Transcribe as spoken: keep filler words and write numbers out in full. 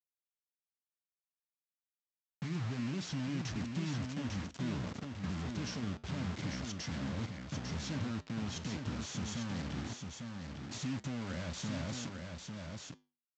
You've been listening to Feed forty-four, the official podcast channel for the Center for Stateless Society, C four S S.